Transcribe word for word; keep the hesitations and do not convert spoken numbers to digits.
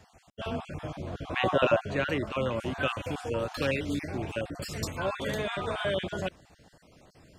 每个人家里都有一个负责堆衣服的。